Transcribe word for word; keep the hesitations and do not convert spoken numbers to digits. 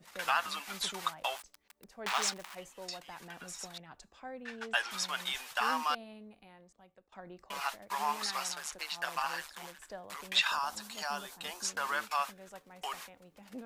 gerade so in Bezug auf was also dass man eben damals hat Bronx, was weiß ich, da war halt so wirklich harte Kerle, Gangster-Rapper und